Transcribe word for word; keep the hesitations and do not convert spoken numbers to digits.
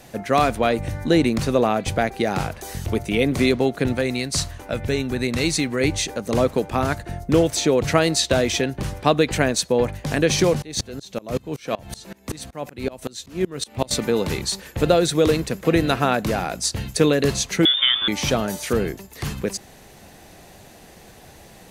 a driveway leading to the large backyard, with the enviable convenience of being within easy reach of the local park, North Shore train station, public transport and a short distance to local shops. This property offers numerous possibilities for those willing to put in the hard yards to let its true value shine through. With